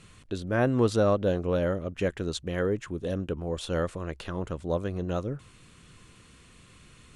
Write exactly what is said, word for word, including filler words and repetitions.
Does Mademoiselle Danglars object to this marriage with M. de Morcerf on account of loving another?